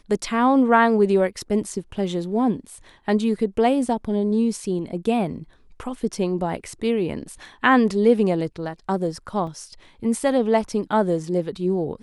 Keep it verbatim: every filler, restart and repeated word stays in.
The town rang with your expensive pleasures once, and you could blaze up on a new scene again, profiting by experience and living a little at others' cost, instead of letting others live at yours.